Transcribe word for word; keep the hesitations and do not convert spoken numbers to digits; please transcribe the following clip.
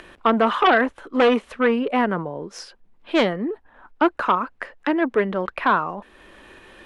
On the hearth lay three animals, hen, a cock, and a brindled cow.